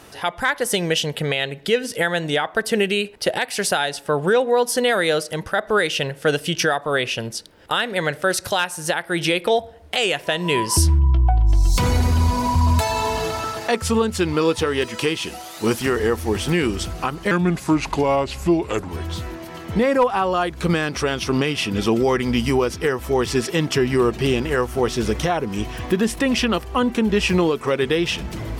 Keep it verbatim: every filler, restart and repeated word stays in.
how practicing Mission Command gives airmen the opportunity to exercise for real-world scenarios in preparation for the future operations. I'm Airman First Class Zachary Jekyll, A F N News. Excellence in military education. With your Air Force News, I'm Airman First Class Phil Edwards. NATO Allied Command Transformation is awarding the U S Air Force's Inter-European Air Forces Academy the distinction of unconditional accreditation.